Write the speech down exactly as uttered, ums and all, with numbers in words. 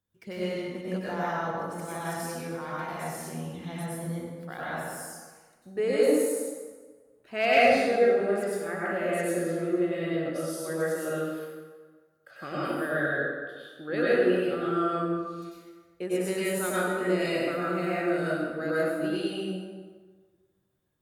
could think about what this last year of podcasting has been for us. This past year of this podcast has really been a source of comfort, really. Um, it's been something that if I'm having a rough week,